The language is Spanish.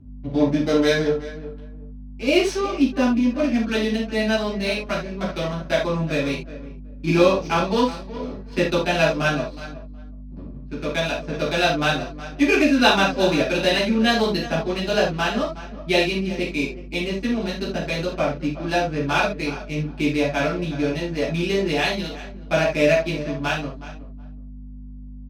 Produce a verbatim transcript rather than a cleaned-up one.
Un punto intermedio. Eso, y también, por ejemplo, hay una escena donde Frances McDormand está con un bebé y luego ambos se tocan las manos. Se tocan, la, se tocan las manos. Yo creo que esa es la más obvia, pero también hay una donde están poniendo las manos y alguien dice que en este momento están cayendo partículas de Marte en que viajaron millones de miles de años para caer aquí en sus manos.